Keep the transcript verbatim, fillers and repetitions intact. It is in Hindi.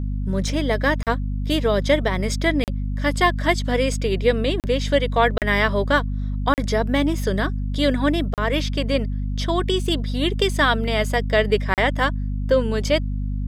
मुझे लगा था कि रॉजर बैनिस्टर ने खचाखच भरे स्टेडियम में विश्व रिकॉर्ड बनाया होगा और जब मैंने सुना कि उन्होंने बारिश के दिन छोटी सी भीड़ के सामने ऐसा कर दिखाया था तो मुझे